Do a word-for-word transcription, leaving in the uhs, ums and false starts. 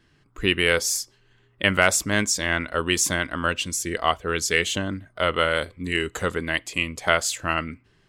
previous investments and a recent emergency authorization of a new COVID nineteen test from